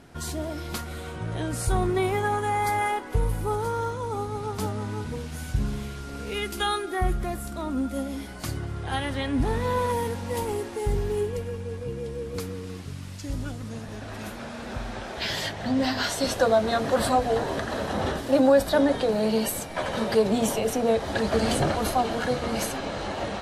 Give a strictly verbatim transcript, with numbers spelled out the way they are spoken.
El sonido de tu voz y donde te escondes para llenarte de mí. Llenarme de ti. No me hagas esto, Damián, por favor. Demuéstrame que eres lo que dices y de... regresa, por favor, regresa.